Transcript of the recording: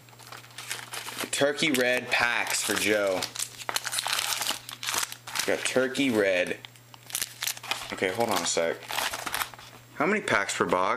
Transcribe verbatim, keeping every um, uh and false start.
Turkey red packs for Joe. Got turkey red. Okay, hold on a sec. How many packs per box?